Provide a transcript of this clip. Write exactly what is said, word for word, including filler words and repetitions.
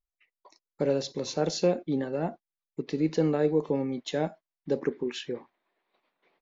Per a desplaçar-se i nedar utilitzen l'aigua com a mitjà de propulsió.